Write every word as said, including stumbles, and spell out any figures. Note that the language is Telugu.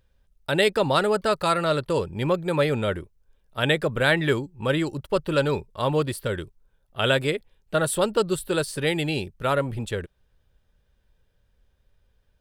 అనేక మానవతా కారణాలతో నిమగ్నమై ఉన్నాడు, అనేక బ్రాండ్లు మరియు ఉత్పత్తులను ఆమోదిస్తాడు, అలాగే తన స్వంత దుస్తుల శ్రేణిని ప్రారంభించాడు.